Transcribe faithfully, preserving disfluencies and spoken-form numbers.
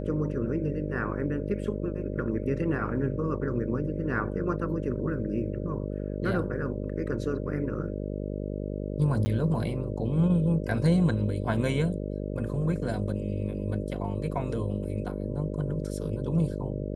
trong môi trường mới như thế nào, em nên tiếp xúc với đồng nghiệp như thế nào, em nên phối hợp với đồng nghiệp mới như thế nào, chứ em quan tâm môi trường cũ làm gì, đúng không? Nó Dạ. đâu phải là cái concern của em nữa. Nhưng mà nhiều lúc mà em cũng cảm thấy mình bị hoài nghi á, mình không biết là mình mình chọn cái con đường hiện tại nó có đúng thực sự nó đúng hay không.